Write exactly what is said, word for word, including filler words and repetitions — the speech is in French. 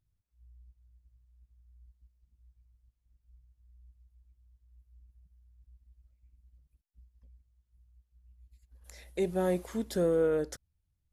Eh ben écoute, euh,